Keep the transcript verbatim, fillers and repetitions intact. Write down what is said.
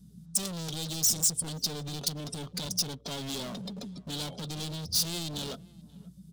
Radio Senza Frontiere direttamente dal carcere Pavia nella Padolini C nella